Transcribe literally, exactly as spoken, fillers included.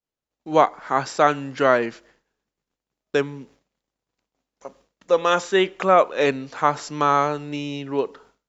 Wak Hassan Drive Temasek Club and Tasmania Road